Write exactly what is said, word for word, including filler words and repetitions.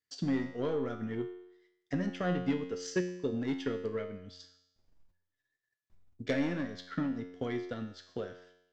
estimating oil revenue, and then trying to deal with the cyclical nature of the revenues. Guyana is currently poised on this cliff.